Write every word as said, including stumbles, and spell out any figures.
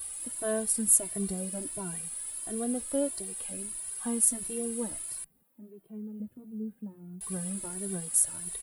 The first and second day went by, and when the third day came, Hyacinthia wept, and became a little blue flower growing by the roadside.